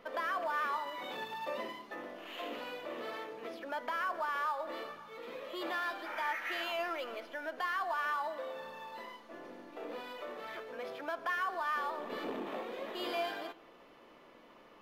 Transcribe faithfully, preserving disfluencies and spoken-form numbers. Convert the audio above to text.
Bow Wow. Mister Bow Wow. He nods without hearing. Mister Bow Wow. Mister Bow Wow. He lives with